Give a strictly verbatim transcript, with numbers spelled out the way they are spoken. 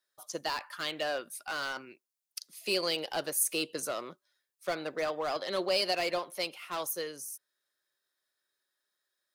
to that kind of um, feeling of escapism from the real world in a way that I don't think House's